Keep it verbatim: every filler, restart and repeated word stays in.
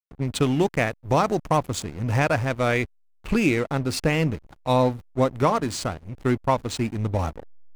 to look at Bible prophecy and how to have a clear understanding of what God is saying through prophecy in the Bible.